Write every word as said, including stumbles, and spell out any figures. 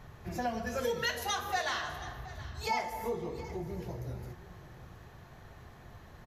C'est la vérité. Vous mettez ça fait là. Yes.